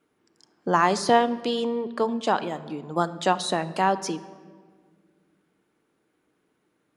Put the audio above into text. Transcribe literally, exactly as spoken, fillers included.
乃雙邊工作人員運作上交接